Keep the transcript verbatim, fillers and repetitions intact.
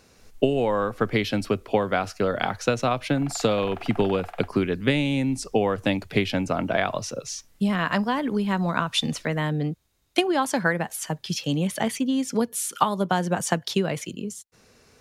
or for patients with poor vascular access options, so people with occluded veins or think patients on dialysis. Yeah, I'm glad we have more options for them. And I think we also heard about subcutaneous I C Ds. What's all the buzz about sub-Q I C Ds?